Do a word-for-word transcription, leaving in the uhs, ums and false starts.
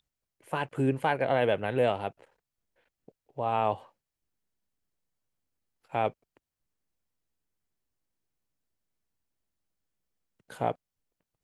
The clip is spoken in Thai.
ฟาดพื้นฟาดกันอะไรแบบนั้นเลยเหรอครับว้าวครับครับ